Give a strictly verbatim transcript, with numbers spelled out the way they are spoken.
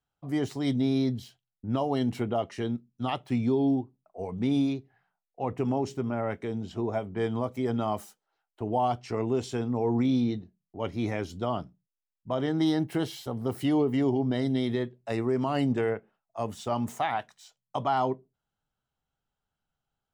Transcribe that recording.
obviously needs no introduction, not to you or me or to most Americans who have been lucky enough to watch or listen or read what he has done. But in the interests of the few of you who may need it, a reminder of some facts about